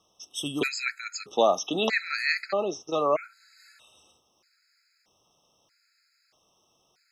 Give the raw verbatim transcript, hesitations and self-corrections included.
So you like that's a plus. Can you hear my aircon? Is that all right?